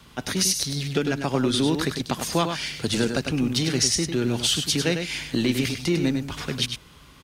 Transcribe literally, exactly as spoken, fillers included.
qui donnent la parole aux autres et qui parfois, quand ils ne veulent pas tout nous dire, essaient de leur soutirer les vérités, même parfois difficiles.